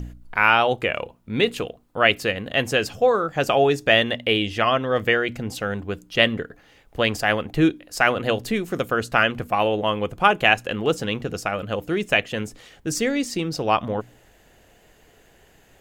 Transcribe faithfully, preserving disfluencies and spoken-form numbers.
I'll go. Mitchell writes in and says, horror has always been a genre very concerned with gender. Playing Silent, two, Silent Hill two for the first time to follow along with the podcast and listening to the Silent Hill three sections, the series seems a lot more